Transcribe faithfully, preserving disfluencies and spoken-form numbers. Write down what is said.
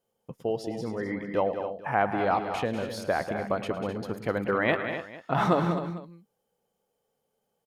a full season where you don't have the option of stacking a bunch of wins with Kevin Durant. Um,